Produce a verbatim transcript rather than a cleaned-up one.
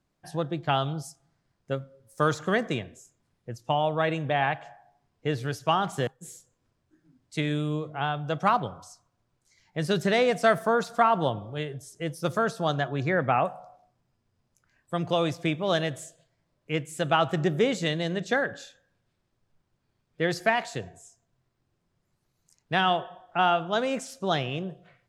That's what becomes the First Corinthians. It's Paul writing back his responses to um, the problems. And so today it's our first problem. It's, it's the first one that we hear about from Chloe's people, and it's, it's about the division in the church. There's factions. Now, uh, let me explain